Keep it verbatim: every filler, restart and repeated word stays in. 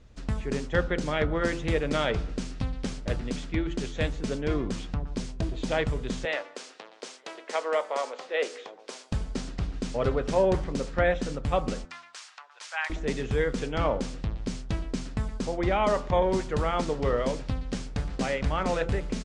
should interpret my words here tonight as an excuse to censor the news, to stifle dissent, to cover up our mistakes, or to withhold from the press and the public the facts they deserve to know. For we are opposed around the world by a monolithic